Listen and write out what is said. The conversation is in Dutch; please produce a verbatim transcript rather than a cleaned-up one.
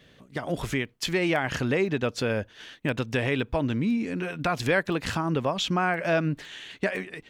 ja, ongeveer twee jaar geleden dat, uh, ja, dat de hele pandemie uh, daadwerkelijk gaande was. Maar um, ja,